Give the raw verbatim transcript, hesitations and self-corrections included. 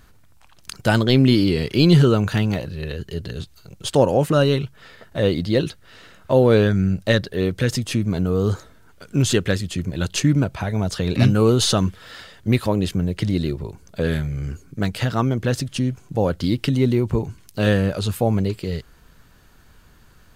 Der er en rimelig øh, enighed omkring at et, et, et stort overfladeareal er ideelt, og øh, at øh, plastiktypen er noget, nu siger jeg plastiktypen, eller typen af pakkemateriale, mm. er noget, som mikroorganismerne kan lide at leve på. Øh, man kan ramme en plastiktype, hvor de ikke kan lide at leve på, øh, og så får man ikke... Øh,